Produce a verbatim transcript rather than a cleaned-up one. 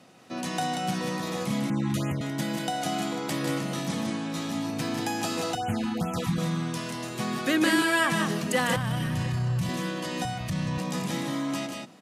Remember I died.